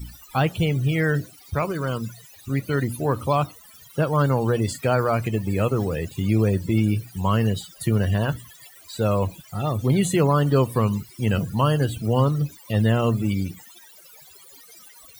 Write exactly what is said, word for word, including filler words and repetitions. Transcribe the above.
I came here probably around three thirty, four o'clock. That line already skyrocketed the other way to U A B minus two and a half. So wow. When you see a line go from, you know, minus one and now the